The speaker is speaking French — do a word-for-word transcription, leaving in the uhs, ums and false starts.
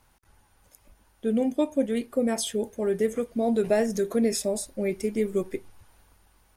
De nombreux produits commerciaux pour le développement de bases de connaissances ont été développés.